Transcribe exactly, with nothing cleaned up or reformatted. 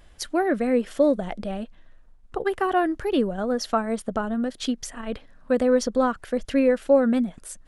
were very full that day, but we got on pretty well as far as the bottom of Cheapside, where there was a block for three or four minutes.